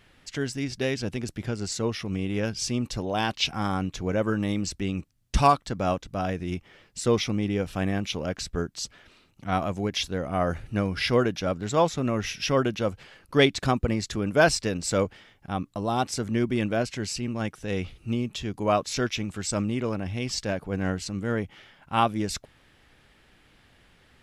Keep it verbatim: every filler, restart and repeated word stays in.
these days, I think it's because of social media, seem to latch on to whatever name's being talked about by the social media financial experts, uh, of which there are no shortage of. There's also no sh- shortage of great companies to invest in. So um, lots of newbie investors seem like they need to go out searching for some needle in a haystack when there are some very obvious